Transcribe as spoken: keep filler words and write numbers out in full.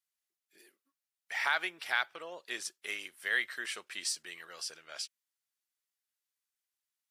having capital is a very crucial piece of being a real estate investor.